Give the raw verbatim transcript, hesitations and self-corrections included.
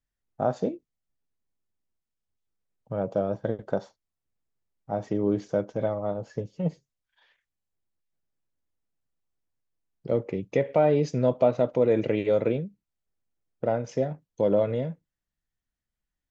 ¿Ah, sí? Bueno, te voy a hacer caso. Ah, sí, Wistat era más, sí. Ok, ¿qué país no pasa por el río Rin? Francia, Polonia,